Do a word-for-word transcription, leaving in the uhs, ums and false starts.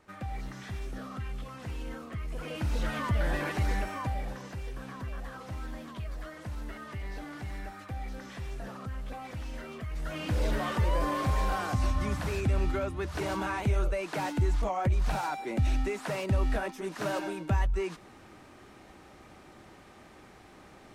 Girls with them high heels, they got this party poppin'. This ain't no country club, we bout to